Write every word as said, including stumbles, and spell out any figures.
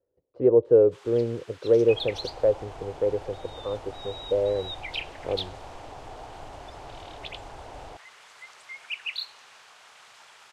to be able to bring a greater sense of presence and a greater sense of consciousness there. And, um,